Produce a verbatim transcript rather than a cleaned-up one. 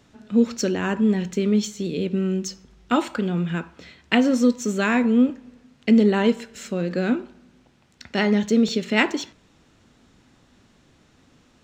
hochzuladen, nachdem ich sie eben aufgenommen habe. Also sozusagen eine Live-Folge, weil nachdem ich hier fertig